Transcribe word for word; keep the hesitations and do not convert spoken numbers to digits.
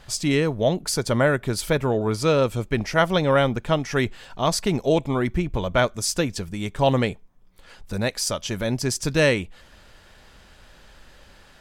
Last year, wonks at America's Federal Reserve have been traveling around the country asking ordinary people about the state of the economy. The next such event is today.